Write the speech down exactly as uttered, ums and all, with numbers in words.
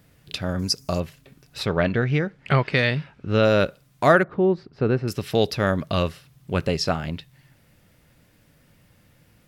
terms of surrender here. Okay. The articles, so this is the full term of what they signed.